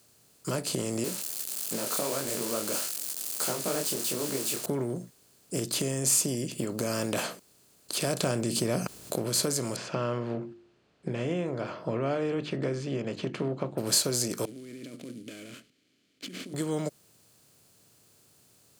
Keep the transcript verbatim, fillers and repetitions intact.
Makindye, Nakawa ne Lubaga. Kampala kye kibuga ekikulu eky'ensi Uganda. Kyatandikira ku busozi musanvu naye nga olwaleero kigaziye ne kituuka ku busozi obuwererako ddala. Kifugibwa omu